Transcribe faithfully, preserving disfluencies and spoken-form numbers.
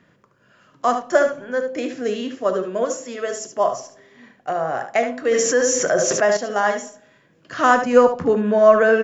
Alternatively, for the most serious sports, uh, N Q U I S S uh, specialized cardiopulmonary